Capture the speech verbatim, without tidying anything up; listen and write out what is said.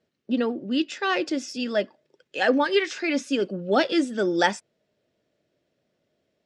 you know, we try to see, like, I want you to try to see, like, what is the lesson